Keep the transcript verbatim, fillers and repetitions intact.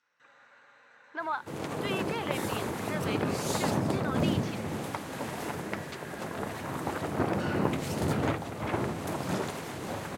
那么，对于这类饼认为是这种力气。